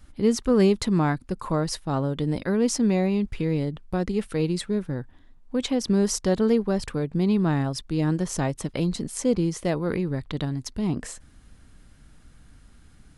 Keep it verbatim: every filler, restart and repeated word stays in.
It is believed to mark the course followed in the early Sumerian period by the Euphrates River, which has moved steadily westward many miles beyond the sites of ancient cities that were erected on its banks.